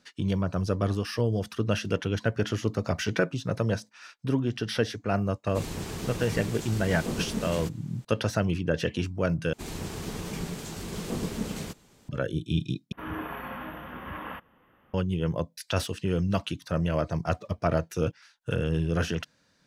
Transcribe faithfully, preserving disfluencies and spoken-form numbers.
i nie ma tam za bardzo szumów, trudno się do czegoś na pierwszy rzut oka przyczepić, natomiast drugi czy trzeci plan, no to, no to jest jakby inna jakość, to, to czasami widać jakieś błędy. I, i, i. Bo nie wiem, od czasów, nie wiem, Nokii, która miała tam aparat rozdzielczy.